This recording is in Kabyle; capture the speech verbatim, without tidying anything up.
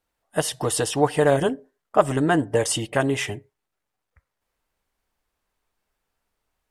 Aseggas-a s wakraren, qabel ma nedder s yikanicen.